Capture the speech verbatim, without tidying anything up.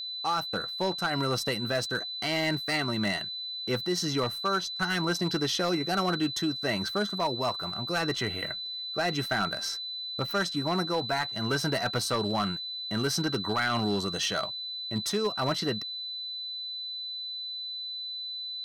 author, full-time real estate investor, and family man. If this is your first time listening to the show, you're going to want to do two things. First of all, welcome. I'm glad that you're here. Glad you found us. But first, you want to go back and listen to episode one and listen to the ground rules of the show. And two, I want you to